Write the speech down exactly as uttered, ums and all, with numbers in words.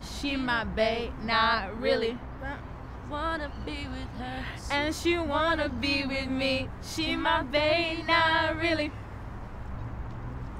She my babe, not really. Wanna be with her, and she wanna be with me. She my babe, not really.